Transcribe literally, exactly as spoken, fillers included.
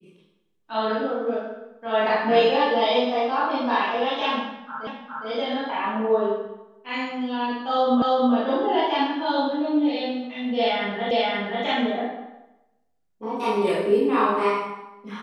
ờ đúng rồi, đúng rồi. Rồi đặc biệt á là em phải có thêm vài cái lá chanh để, để cho nó tạo mùi. Ăn à, tôm tôm mà trúng cái lá chanh nó thơm, nó giống như em ăn gà mà lá chanh vậy đó. Lá chanh giờ kiếm đâu ta?